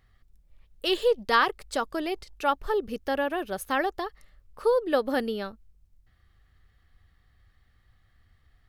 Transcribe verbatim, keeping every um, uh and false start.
ଏହି dark chocolate truffle ଭିତରର ରସାଳତା ଖୁବ୍ ଲୋଭନୀୟ।